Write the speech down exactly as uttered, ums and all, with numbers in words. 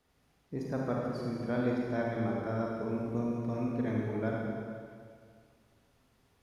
Esta parte central está rematada por un frontón triangular.